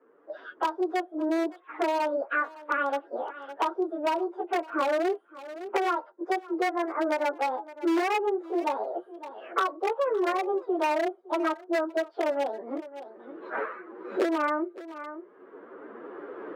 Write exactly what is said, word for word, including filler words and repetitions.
that he just needs clarity outside of here, that he's ready to propose, but like, just give him a little bit, more than two days. Like, give him more than two days, and like, you'll get your ring. You know? You know?